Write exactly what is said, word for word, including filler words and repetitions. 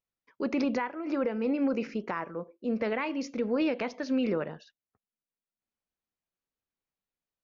Utilitzar-lo lliurement i modificar-lo, integrar i distribuir aquestes millores.